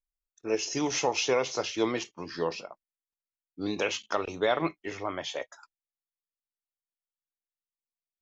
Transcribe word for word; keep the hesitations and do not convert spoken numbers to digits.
L'estiu sol ser l'estació més plujosa, mentre que l'hivern és la més seca.